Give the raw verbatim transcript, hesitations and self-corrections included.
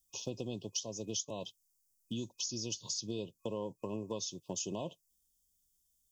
perfeitamente o que estás a gastar e o que precisas de receber para o, para o negócio funcionar.